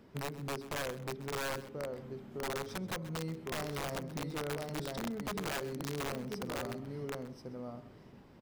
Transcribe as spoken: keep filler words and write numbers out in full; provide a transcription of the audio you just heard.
This, this, this production company Fine Line features distributed by New Line Cinema. New Line Cinema.